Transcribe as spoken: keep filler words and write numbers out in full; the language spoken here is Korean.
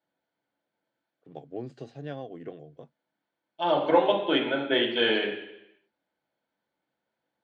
그럼 막 몬스터 사냥하고 이런 건가? 아, 그런 것도 있는데 이제